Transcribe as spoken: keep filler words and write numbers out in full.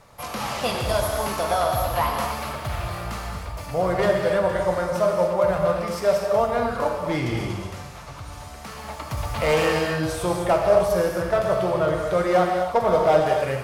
En dos punto dos Radio. Muy bien, tenemos que comenzar con buenas noticias con el rugby. El sub catorce de Pelcampo tuvo una victoria como local de treinta.